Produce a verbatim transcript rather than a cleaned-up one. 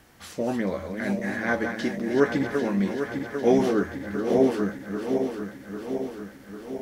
formula and have it keep working for me over and over and over and over and over.